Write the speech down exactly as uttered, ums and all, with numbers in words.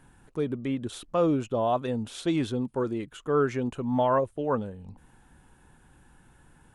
to be disposed of in season for the excursion tomorrow forenoon.